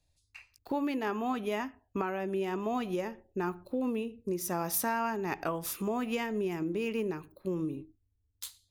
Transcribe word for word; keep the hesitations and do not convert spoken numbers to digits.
Kumi na moja mara mia moja na kumi ni sawasawa na elfu moja mia mbili na kumi.